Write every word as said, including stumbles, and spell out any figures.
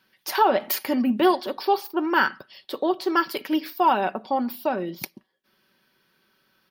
Turrets can be built across the map to automatically fire upon foes.